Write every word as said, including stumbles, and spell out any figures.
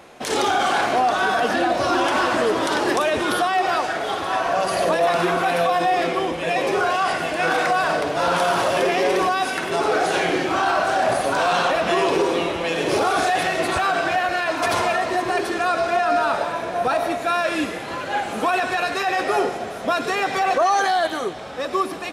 Mantenha a perna dele. Edu, você tem